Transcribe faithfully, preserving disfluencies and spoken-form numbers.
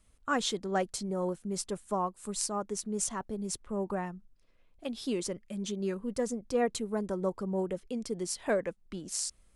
I should like to know if Mister Fogg foresaw this mishap in his program. And here's an engineer who doesn't dare to run the locomotive into this herd of beasts.